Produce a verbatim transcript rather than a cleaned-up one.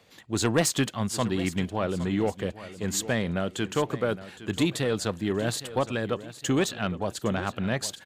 was arrested on Sunday evening while in Mallorca in Spain. Now, to talk about the details of the arrest, what led up to it and what's going to happen next,